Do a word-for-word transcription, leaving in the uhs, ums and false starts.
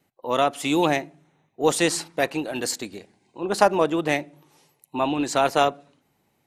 और आप सीईओ हैं ओसिस पैकिंग इंडस्ट्री के। उनके साथ मौजूद हैं मामू निसार साहब,